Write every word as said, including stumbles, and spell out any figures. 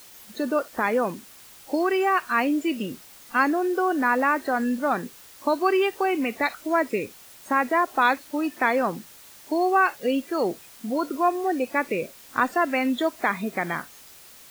ᱢᱩᱪᱟᱹᱫᱚᱜ ᱛᱟᱭᱚᱢ ᱦᱳ ᱨᱮᱭᱟᱜ ᱟᱹᱭᱤᱱᱡᱤᱵᱤ ᱟᱱᱚᱱᱫᱚ ᱱᱟᱞᱟ ᱪᱚᱱᱫᱨᱚᱱ ᱠᱷᱚᱵᱚᱨᱤᱭᱟᱹ ᱠᱚᱭ ᱢᱮᱛᱟᱫ ᱠᱚᱣᱟ ᱡᱮ ᱥᱟᱡᱟ ᱯᱟᱥ ᱦᱩᱭ ᱛᱟᱭᱚᱢ ᱦᱳᱣᱟᱜ ᱟᱹᱭᱠᱟᱹᱣ ᱵᱳধᱜᱚম্য ᱞᱮᱠᱟᱛᱮ ᱟᱥᱟᱵᱮᱧᱡᱚᱠ ᱛᱟᱦᱮᱸ ᱠᱟᱱᱟ ᱾